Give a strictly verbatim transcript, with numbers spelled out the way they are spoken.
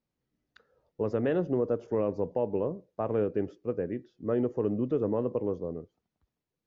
Les amenes novetats florals del poble, parle de temps pretèrits, mai no foren dutes a moda per les dones.